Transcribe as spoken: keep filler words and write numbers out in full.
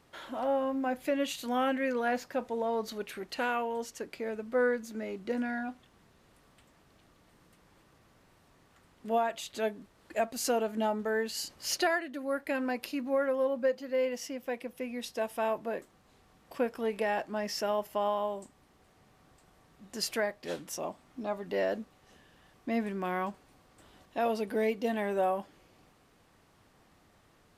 Um, I finished laundry, the last couple loads, which were towels, took care of the birds, made dinner, watched an episode of Numbers, started to work on my keyboard a little bit today to see if I could figure stuff out, but quickly got myself all distracted, so never did. Maybe tomorrow. That was a great dinner, though.